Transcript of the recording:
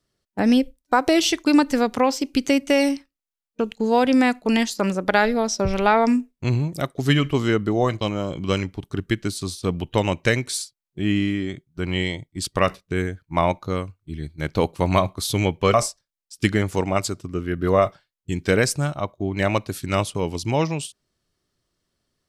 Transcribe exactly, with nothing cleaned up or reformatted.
Ами, това беше. Ако имате въпроси, питайте. Ще отговориме. Ако нещо съм забравила, съжалявам. Mm-hmm. Ако видеото ви е било, да, да ни подкрепите с бутона Thanks и да ни изпратите малка или не толкова малка сума пари. Аз стига информацията да ви е била интересна. Ако нямате финансова възможност,